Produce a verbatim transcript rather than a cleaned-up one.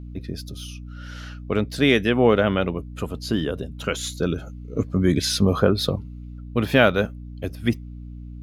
i Kristus. Och den tredje var ju det här med då profetia, det är en tröst eller uppbyggelse som jag själv sa. Och det fjärde, ett vitt